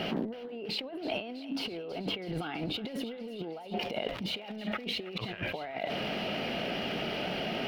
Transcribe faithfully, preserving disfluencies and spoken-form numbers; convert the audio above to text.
really, she wasn't into interior design. She just really liked it. She had an appreciation okay. for it.